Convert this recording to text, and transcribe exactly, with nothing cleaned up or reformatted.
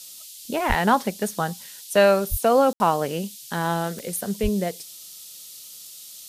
Yeah, and I'll take this one. So solo poly um, is something that